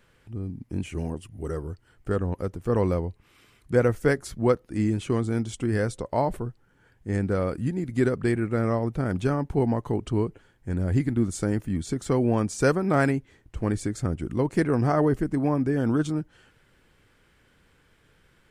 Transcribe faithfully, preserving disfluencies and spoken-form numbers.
the insurance, whatever, federal at the federal level, that affects what the insurance industry has to offer. And uh, you need to get updated on it all the time. John Pull-My-Coat to it, and uh, he can do the same for you. six oh one, seven nine zero, two six zero zero. Located on Highway fifty-one there in Richland.